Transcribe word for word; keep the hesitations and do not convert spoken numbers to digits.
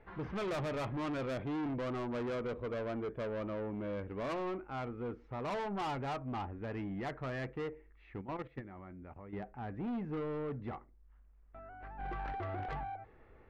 بسم الله الرحمن الرحیم. با نام و یاد خداوند توانا و مهربان. عرض سلام و ادب محضری یکایک شما شنونده های عزیز و جان.